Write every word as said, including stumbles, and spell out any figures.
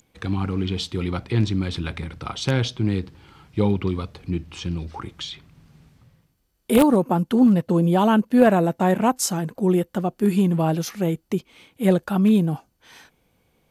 jotka mahdollisesti olivat ensimmäisellä kertaa säästyneet, joutuivat nyt sen uhriksi. Euroopan tunnetuin jalan pyörällä tai ratsain kuljettava pyhiinvaellusreitti El Camino